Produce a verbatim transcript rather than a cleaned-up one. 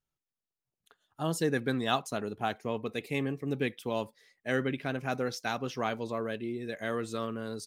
I don't say they've been the outsider of the Pac twelve, but they came in from the Big twelve. Everybody kind of had their established rivals already, the Arizonas,